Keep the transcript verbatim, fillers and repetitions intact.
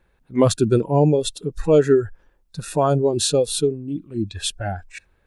It must have been almost a pleasure to find oneself so neatly dispatched.